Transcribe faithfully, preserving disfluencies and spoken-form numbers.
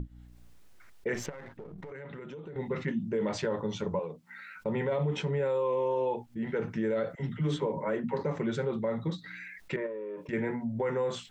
Exacto. Por ejemplo, yo tengo un perfil demasiado conservador. A mí me da mucho miedo invertir, a- incluso hay portafolios en los bancos que tienen buenos